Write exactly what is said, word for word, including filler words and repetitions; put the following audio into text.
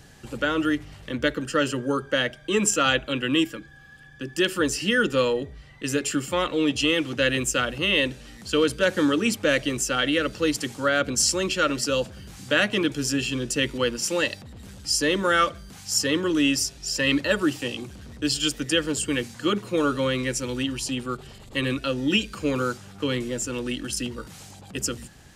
the boundary, and Beckham tries to work back inside underneath him. The difference here, though, is that Trufant only jammed with that inside hand, so as Beckham released back inside, he had a place to grab and slingshot himself back into position to take away the slant. Same route, same release, same everything. This is just the difference between a good corner going against an elite receiver and an elite corner going against an elite receiver. It's a